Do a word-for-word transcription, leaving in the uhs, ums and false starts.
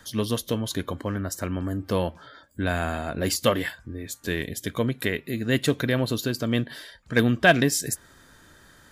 los dos tomos que componen hasta el momento la, la historia de este, este cómic, que de hecho queríamos a ustedes también preguntarles